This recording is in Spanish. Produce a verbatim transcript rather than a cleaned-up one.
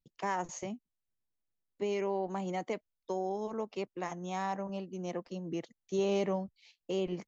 case, pero imagínate todo lo que planearon, el dinero que invirtieron, el